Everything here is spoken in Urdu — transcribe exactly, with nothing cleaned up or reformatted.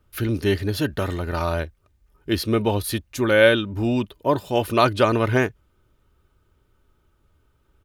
فلم دیکھنے سے ڈر لگ رہا ہے۔ اس میں بہت سی چڑیل، بھوت اور خوفناک جانور ہیں۔